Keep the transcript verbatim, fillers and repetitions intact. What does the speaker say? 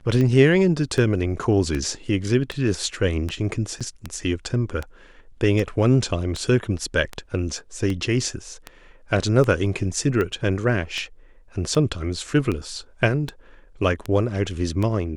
But in hearing and determining causes he exhibited a strange inconsistency of temper, being at one time circumspect and sagacious, at another inconsiderate and rash, and sometimes frivolous, and, like one out of his mind,